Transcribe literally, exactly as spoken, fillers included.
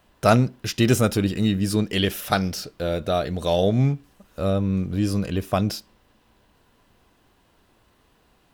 dann steht es natürlich irgendwie wie so ein Elefant äh, da im Raum, ähm, wie so ein Elefant,